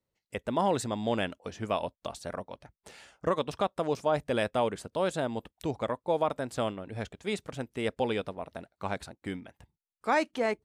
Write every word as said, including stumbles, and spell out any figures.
että mahdollisimman monen olisi hyvä ottaa se rokote. Rokotuskattavuus vaihtelee taudista toiseen, mutta tuhkarokkoa varten se on noin yhdeksänkymmentäviisi prosenttia ja poliota varten kahdeksankymmentä. Kaikki ei